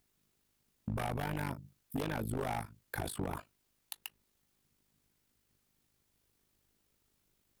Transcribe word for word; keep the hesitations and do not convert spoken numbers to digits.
babana yana zuwa kasuwa.